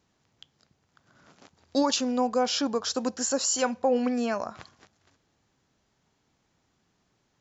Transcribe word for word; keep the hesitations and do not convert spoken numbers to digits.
очень много ошибок чтобы ты совсем поумнела